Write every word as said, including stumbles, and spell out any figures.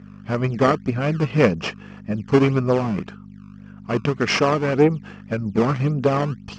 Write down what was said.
having got behind the hedge and put him in the light. I took a shot at him and brought him down